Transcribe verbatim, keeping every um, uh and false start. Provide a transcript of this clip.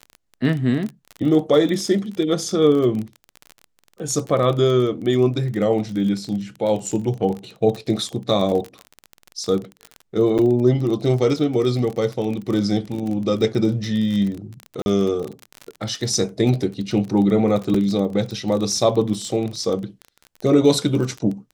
Uhum. E meu pai, ele sempre teve essa, essa parada meio underground dele, assim, de tipo, ah, eu sou do rock, rock tem que escutar alto, sabe? Eu, eu lembro, eu tenho várias memórias do meu pai falando, por exemplo, da década de, ah, acho que é setenta que tinha um programa na televisão aberta chamado Sábado Som, sabe? Que é um negócio que durou, tipo,